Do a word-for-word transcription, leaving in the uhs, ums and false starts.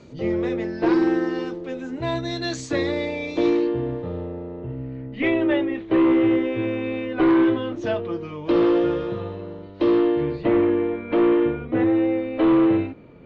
You made me laugh, but there's nothing to say. You made me feel I'm on top of the world.